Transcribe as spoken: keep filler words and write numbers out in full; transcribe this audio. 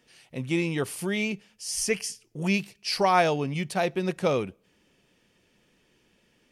and getting your free six-week trial when you type in the code